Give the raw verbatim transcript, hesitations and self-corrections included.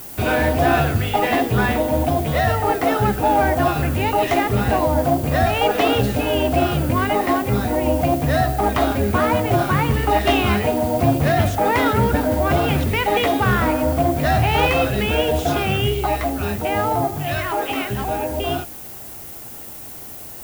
Learn how to read and write. Two and two and four. Don't forget to shut the door. A, B, C, D, one and one and three. Five and five is ten. The square root of twenty is fifty-five. A, B, C, L, L, N, O, P.